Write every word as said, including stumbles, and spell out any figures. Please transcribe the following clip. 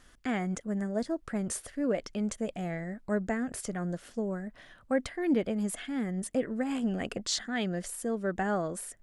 And when the little prince threw it into the air, or bounced it on the floor, or turned it in his hands, it rang like a chime of silver bells.